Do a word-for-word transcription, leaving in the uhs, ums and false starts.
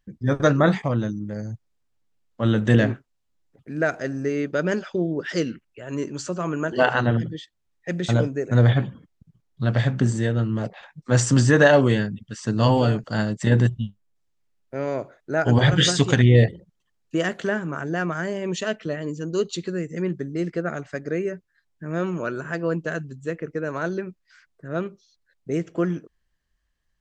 زيادة الملح ولا ال... ولا ال- الدلع؟ لا، اللي يبقى ملحه حلو، يعني مستطعم الملح لا حلو، ما انا بحبش ما بحبش يكون انا دلع. انا بحب انا بحب الزيادة الملح، بس مش زيادة قوي يعني، بس اللي هو لا. يبقى زيادة. اه لا، وما انت بحبش تعرف بقى في السكريات. في اكله معلقه معايا، هي مش اكله يعني، سندوتش كده يتعمل بالليل كده على الفجريه، تمام ولا حاجه، وانت قاعد بتذاكر كده يا معلم، تمام، بقيت كل